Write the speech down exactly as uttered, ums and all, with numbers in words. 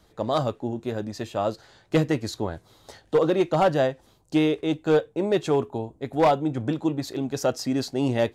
कमा हक्कुहु के हदीस शाज़ कहते किसको हैं? तो अगर ये कहा जाए कि एक इमेच्योर को, एक वो आदमी जो बिल्कुल भी इस इल्म के साथ सीरियस नहीं है,